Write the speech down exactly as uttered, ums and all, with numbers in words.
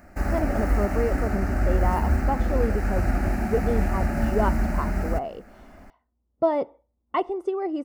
kind of inappropriate for him to say that, especially because Whitney had just passed away. But I can see where he's